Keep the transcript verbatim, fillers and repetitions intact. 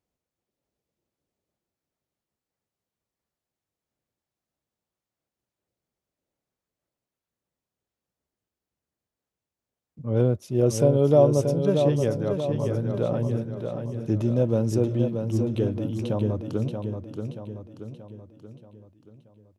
Evet, ya sen öyle anlatınca şey geldi aklıma. Benim de aynı dediğine benzer bir durum geldi ilk anlattığın.